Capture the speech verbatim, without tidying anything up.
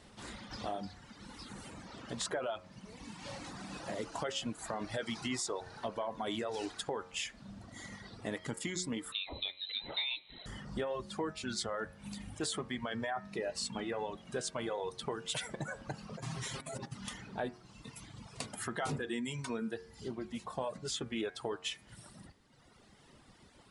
Um, I just got a, a question from Heavy Diesel about my yellow torch, and it confused me. Yellow torches are, this would be my map gas, my yellow, that's my yellow torch. I forgot that in England it would be called, this would be a torch.